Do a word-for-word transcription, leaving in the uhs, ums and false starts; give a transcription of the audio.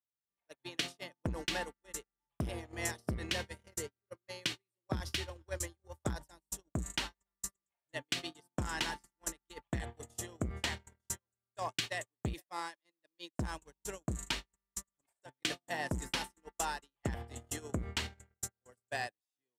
like being a champ with no medal with it. Damn, man, I should've never hit it. You the main reason why I shit on women. You a five times two. Let me be your spine. I just wanna get back with you. Thought that would be fine. In the meantime, we're through. I'm stuck in the past, cause I see nobody after you. Or as bad as you.